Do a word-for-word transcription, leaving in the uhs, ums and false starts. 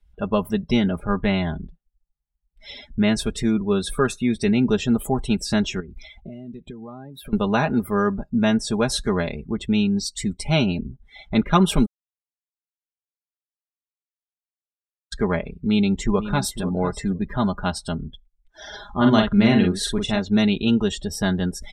above the din of her band. Mansuetude was first used in English in the fourteenth century, and it derives from the Latin verb mansuescere, which means to tame, and comes from meaning to accustom or to become accustomed. Unlike manus, which has many English descendants,